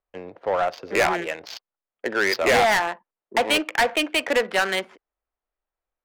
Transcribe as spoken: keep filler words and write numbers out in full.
for us as an mm-hmm. audience. Agreed. So, yeah. yeah. Mm-hmm. I think I think they could have done this